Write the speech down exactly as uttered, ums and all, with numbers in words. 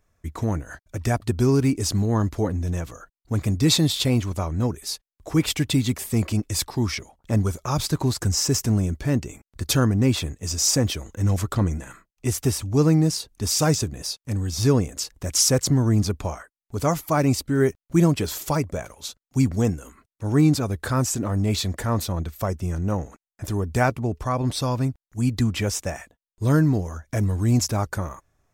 Corner. Adaptability is more important than ever. When conditions change without notice, quick strategic thinking is crucial. And with obstacles consistently impending, determination is essential in overcoming them. It's this willingness, decisiveness, and resilience that sets Marines apart. With our fighting spirit, we don't just fight battles, we win them. Marines are the constant our nation counts on to fight the unknown. And through adaptable problem solving, we do just that. Learn more at marines dot com.